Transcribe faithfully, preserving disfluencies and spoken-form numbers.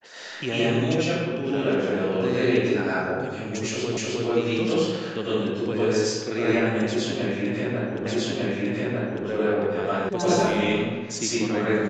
Y hay mucha cultura alrededor de de muchos muchos pueblitos donde tú puedes realmente soñar y tener la cultura soñar y tener la cultura de Guatemala. Pues también, sí, correcto.